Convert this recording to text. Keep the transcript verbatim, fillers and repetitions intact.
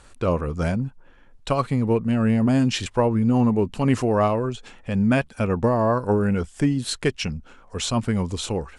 daughter then, talking about marrying a man she's probably known about twenty-four hours and met at a bar or in a thieves' kitchen or something of the sort.